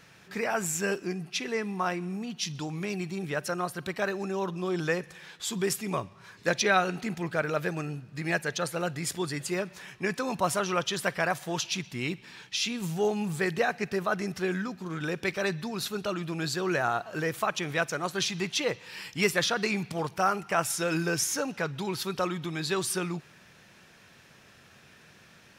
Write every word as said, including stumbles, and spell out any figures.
creează în cele mai mici domenii din viața noastră, pe care uneori noi le subestimăm. De aceea, în timpul care îl avem în dimineața aceasta la dispoziție, ne uităm în pasajul acesta care a fost citit și vom vedea câteva dintre lucrurile pe care Duhul Sfânt al lui Dumnezeu le, a, le face în viața noastră și de ce este așa de important ca să lăsăm ca Duhul Sfânt al lui Dumnezeu să lucreze